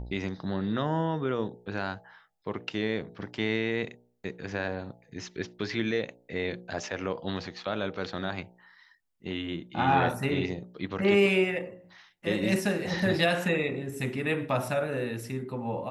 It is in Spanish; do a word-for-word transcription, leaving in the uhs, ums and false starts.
Y dicen como, no, bro, o sea, ¿por qué, por qué, eh, o sea, es, es posible eh, hacerlo homosexual al personaje? Y, y, Ah, le- y sí. dicen, ¿y por Sí, qué? e- Y- eso, y- eso ya se, se quieren pasar de decir como,